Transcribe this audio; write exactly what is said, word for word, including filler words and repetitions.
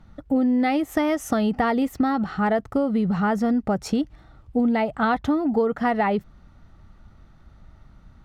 उन्नाइस सय सैँतालिसमा भारतको विभाजनपछि उनलाई आठौँ गोर्खा राइफल्स